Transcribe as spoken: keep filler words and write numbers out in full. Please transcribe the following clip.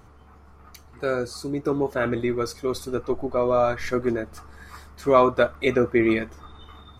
The Sumitomo family was close to the Tokugawa shogunate throughout the Edo period.